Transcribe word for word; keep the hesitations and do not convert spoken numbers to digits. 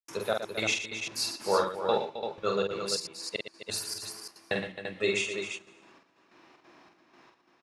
the foundations for all abilities and innovation.